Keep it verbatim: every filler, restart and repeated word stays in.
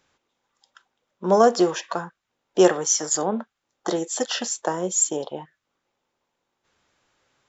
молодежка первый сезон тридцать шестая серия